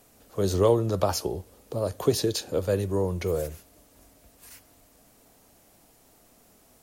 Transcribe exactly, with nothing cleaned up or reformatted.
for his role in the battle, but acquitted of any wrongdoing.